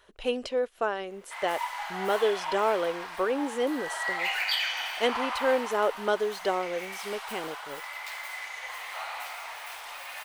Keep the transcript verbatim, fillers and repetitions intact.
Painter finds that Mother's Darling brings in the stuff, and he turns out Mother's Darling's mechanical.